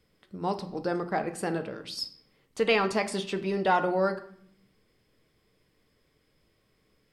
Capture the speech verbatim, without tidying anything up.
multiple Democratic senators. Today on Texas Tribune dot org,